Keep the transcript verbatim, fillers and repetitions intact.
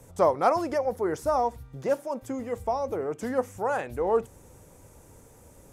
So not only get one for yourself, gift one to your father or to your friend or